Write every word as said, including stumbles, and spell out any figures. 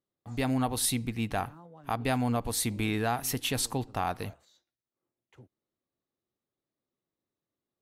abbiamo una possibilità, abbiamo una possibilità se ci ascoltate.